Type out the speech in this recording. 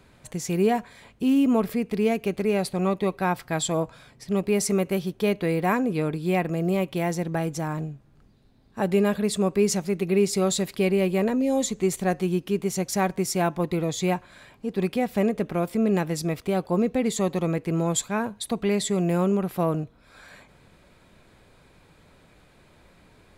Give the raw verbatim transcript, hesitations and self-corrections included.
στη Συρία ή η μορφή τρία και τρία στο Νότιο Κάφκασο, στην οποία συμμετέχει και το Ιράν, Γεωργία, Αρμενία και Αζερμπαϊτζάν. Αντί να χρησιμοποιήσει αυτή την κρίση ως ευκαιρία για να μειώσει τη στρατηγική της εξάρτηση από τη Ρωσία, η Τουρκία φαίνεται πρόθυμη να δεσμευτεί ακόμη περισσότερο με τη Μόσχα στο πλαίσιο νέων μορφών.